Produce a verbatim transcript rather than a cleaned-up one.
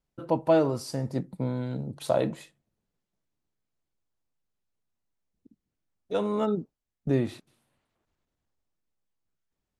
papel assim, tipo, hum, percebes? Ele não diz.